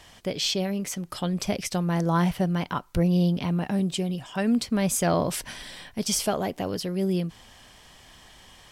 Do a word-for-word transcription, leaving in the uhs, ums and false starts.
that sharing some context on my life and my upbringing and my own journey home to myself, I just felt like that was a really important